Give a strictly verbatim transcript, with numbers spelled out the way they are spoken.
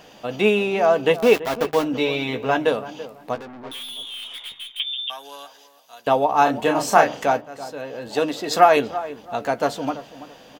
uh, di uh, The Hague ataupun di Belanda pada dakwaan genosid ke atas uh, Zionis Israel uh, ke atas umat